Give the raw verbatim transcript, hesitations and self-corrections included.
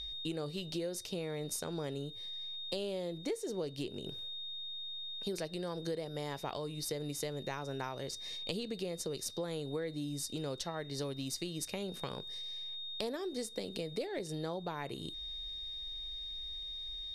You know, he gives Karen some money, and this is what get me. He was like, you know, I'm good at math. I owe you seventy-seven thousand dollars. And he began to explain where these, you know, charges or these fees came from. And I'm just thinking, there is nobody